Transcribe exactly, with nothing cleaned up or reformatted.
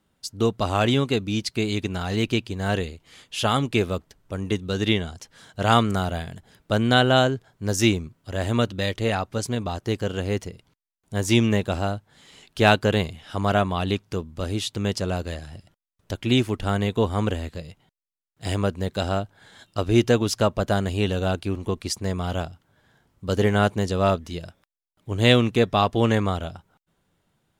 دو پہاڑیوں کے بیچ کے ایک نالے کے کنارے شام کے وقت پنڈت بدری ناتھ، رام نارائن، پنا لال، نظیم اور احمد بیٹھے آپس میں باتیں کر رہے تھے۔ نظیم نے کہا، کیا کریں، ہمارا مالک تو بہشت میں چلا گیا ہے، تکلیف اٹھانے کو ہم رہ گئے۔ احمد نے کہا، ابھی تک اس کا پتہ نہیں لگا کہ ان کو کس نے مارا۔ بدری ناتھ نے جواب دیا، انہیں ان کے پاپوں نے مارا۔